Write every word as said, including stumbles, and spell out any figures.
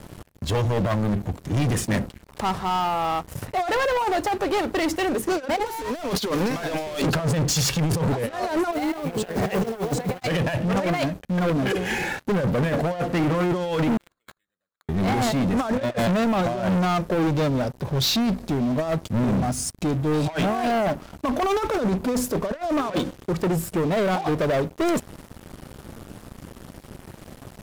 情報番組っぽくていいですね。ははー。我々もあのちゃんとゲームプレイしてるんですけど、やりますよね、もちろんね。まあでもいかんせん知識不足で。申し訳ない。申し訳ない。申し訳ない。でもやっぱね、こうやっていろいろ理解嬉しいですね。まあありますね。まあいろんなこういうゲームやってほしいっていうのが来てますけども、まあこの中のリクエストからまあお一人ずつ今日ね選んでいただいて。